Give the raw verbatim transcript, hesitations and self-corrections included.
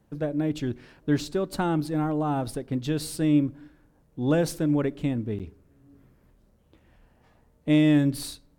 of that nature, there's still times in our lives that can just seem less than what it can be. And